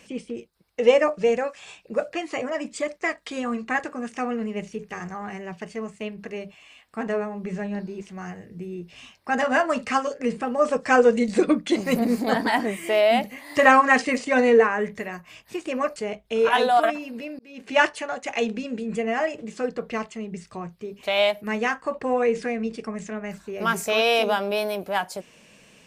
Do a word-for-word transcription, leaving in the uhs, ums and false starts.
Sì, sì, vero, vero. Gu- Pensa, è una ricetta che ho imparato quando stavo all'università, no? E la facevo sempre quando avevamo bisogno di, insomma, di... quando avevamo il, calo- il famoso calo di zuccheri, no? Sì. Tra una sessione e l'altra. Sì, sì, mo c'è. E ai Allora, tuoi bimbi piacciono, cioè ai bimbi in generale di solito piacciono i biscotti, sì. ma Jacopo e i suoi amici come sono messi ai Ma se ai biscotti? bambini piace